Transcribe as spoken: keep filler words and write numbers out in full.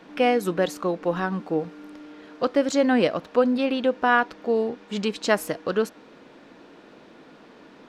také zuberskou pohanku. Otevřeno je od pondělí do pátku, vždy v čase od